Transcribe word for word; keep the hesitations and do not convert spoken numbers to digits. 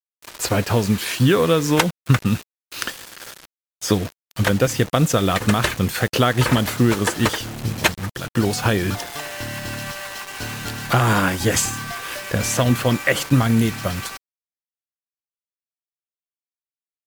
zweitausendvier oder so. So, und wenn das hier Bandsalat macht, dann verklage ich mein früheres Ich. Bleib bloß heil. Ah, yes. Der Sound von echtem Magnetband.